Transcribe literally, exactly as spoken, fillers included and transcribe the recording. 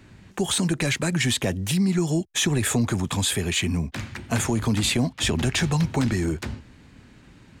pour cent de cashback jusqu'à dix mille euros sur les fonds que vous transférez chez nous. Infos et conditions sur deutsche bank point b e.